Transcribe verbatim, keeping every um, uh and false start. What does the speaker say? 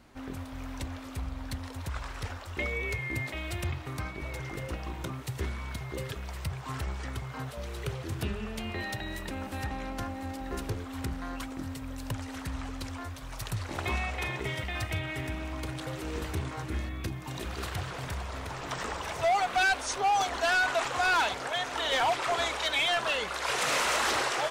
Slowing down the flight. Windy. Hopefully you can hear me.